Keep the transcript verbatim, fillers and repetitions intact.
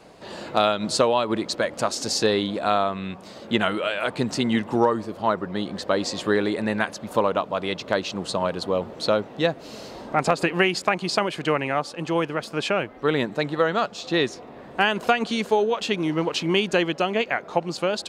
Um, so I would expect us to see, um, you know, a, a continued growth of hybrid meeting spaces, really, and then that to be followed up by the educational side as well. So, yeah. Fantastic. Rhys, thank you so much for joining us. Enjoy the rest of the show. Brilliant. Thank you very much. Cheers. And thank you for watching. You've been watching me, David Dungay, at Cobham's First.